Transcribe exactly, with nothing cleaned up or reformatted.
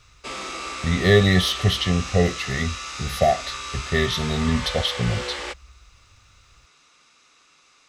The earliest Christian poetry, in fact, appears in the New Testament.